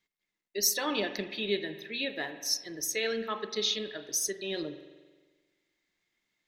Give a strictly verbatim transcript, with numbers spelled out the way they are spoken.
Estonia competed in three events in the sailing competition of the Sydney Olympics.